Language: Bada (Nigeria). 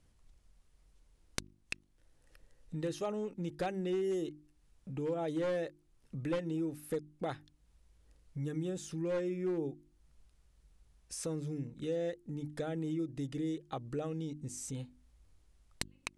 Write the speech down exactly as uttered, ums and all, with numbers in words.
Ndesuanu nikane doa ye blend yo fekpa nyamien sulo yo sanzun ye nikane yo degré a blanc ni nsien